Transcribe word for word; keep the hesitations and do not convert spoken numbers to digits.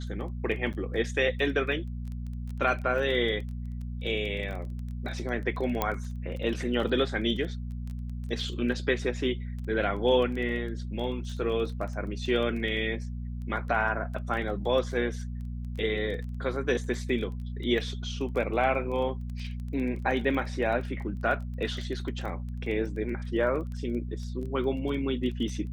guste, ¿no? Por ejemplo, este Elden Ring trata de, eh, básicamente como as, eh, el Señor de los Anillos. Es una especie así de dragones, monstruos, pasar misiones, matar final bosses, eh, cosas de este estilo. Y es súper largo, mm, hay demasiada dificultad, eso sí he escuchado, que es demasiado, sí, es un juego muy muy difícil.